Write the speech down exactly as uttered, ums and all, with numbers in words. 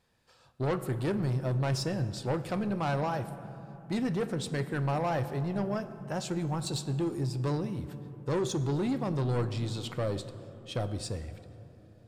Lord, forgive me of my sins. Lord, come into my life. Be the difference maker in my life. And you know what? That's what he wants us to do, is believe. Those who believe on the Lord Jesus Christ shall be saved.